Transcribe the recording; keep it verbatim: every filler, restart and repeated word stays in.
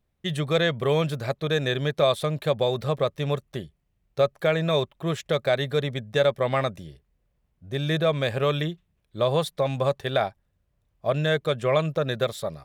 ଏହି ଯୁଗରେ ବ୍ରୋଞ୍ଜ ଧାତୁରେ ନିର୍ମିତ ଅସଂଖ୍ୟ ବୌଦ୍ଧ ପ୍ରତିମୂର୍ତ୍ତି ତତ୍କାଳୀନ ଉତ୍କୃଷ୍ଟ କାରିଗରୀ ବିଦ୍ୟାର ପ୍ରମାଣ ଦିଏ । ଦିଲ୍ଲୀର ମେହ୍ରୌଲି ଲୌହସ୍ତମ୍ଭ ଥିଲା ଅନ୍ୟ ଏକ ଜ୍ୱଳନ୍ତ ନିଦର୍ଶନ ।